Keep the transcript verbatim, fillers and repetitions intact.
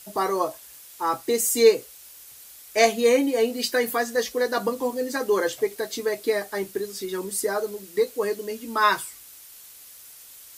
para a P C R N ainda está em fase da escolha da banca organizadora. A expectativa é que a empresa seja anunciada no decorrer do mês de março.